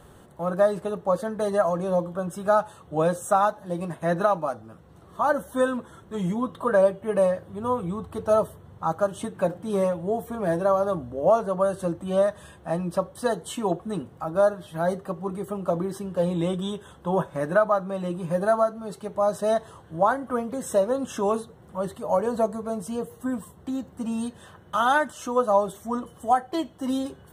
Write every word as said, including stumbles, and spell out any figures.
और गाइस इसका जो परसेंटेज है ऑडियंस ऑक्यूपेंसी का वो है सात, लेकिन हैदराबाद में हर फिल्म जो यूथ को डायरेक्टेड है, यू नो यूथ की तरफ आकर्षित करती है, वो फिल्म हैदराबाद में बहुत जबरदस्त चलती है। एंड सबसे अच्छी ओपनिंग अगर शाहिद कपूर की फिल्म कबीर सिंह कहीं लेगी तो वो हैदराबाद में लेगी। हैदराबाद में इसके पास है एक सौ सत्ताईस शोज और इसकी ऑडियंस ऑक्यूपेंसी है तिरेपन, आठ शोज हाउसफुल, तैंतालीस